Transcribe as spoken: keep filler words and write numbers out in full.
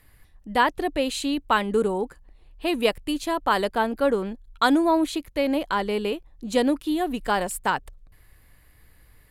दात्रपेशी पांडुरोग हे व्यक्तीच्या पालकांकडून आनुवांशिकतेने आलेले जनुकीय विकार असतात.